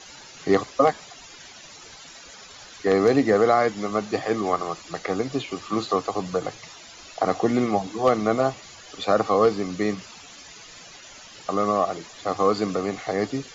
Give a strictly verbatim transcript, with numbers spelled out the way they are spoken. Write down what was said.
هي خد بالك جايبه لي جايبه لي عائد مادي حلو، وانا ما ما اتكلمتش في الفلوس لو تاخد بالك. انا كل الموضوع ان انا مش عارف اوازن بين، الله ينور عليك، مش عارف اوازن ما بين حياتي